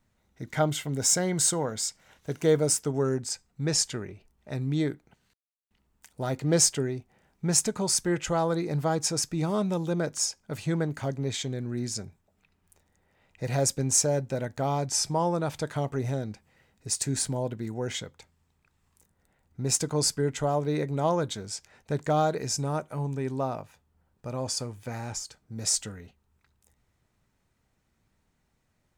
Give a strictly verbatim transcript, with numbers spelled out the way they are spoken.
It comes from the same source that gave us the words mystery and mute. Like mystery, mystical spirituality invites us beyond the limits of human cognition and reason. It has been said that a God small enough to comprehend is too small to be worshipped. Mystical spirituality acknowledges that God is not only love, but also vast mystery.